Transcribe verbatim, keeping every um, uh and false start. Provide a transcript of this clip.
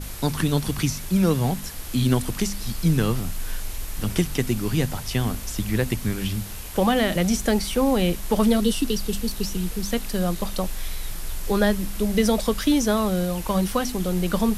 entre une entreprise innovante et une entreprise qui innove. Dans quelle catégorie appartient Segula Technologies ? Pour moi, la, la distinction, et pour revenir dessus, parce que je pense que c'est le concept important, on a donc des entreprises, hein, euh, encore une fois, si on donne des grandes